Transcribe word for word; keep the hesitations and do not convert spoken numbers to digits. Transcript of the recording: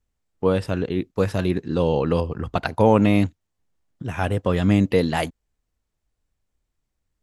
Puede salir, puede salir lo- lo- los patacones, las arepas, obviamente, la